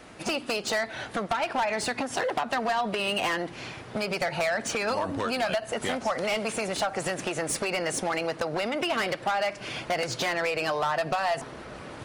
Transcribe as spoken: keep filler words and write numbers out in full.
feature for bike riders who are concerned about their well-being and maybe their hair too. You know, that's it's yes. important. N B C's Michelle Kaczynski's in Sweden this morning with the women behind a product that is generating a lot of buzz.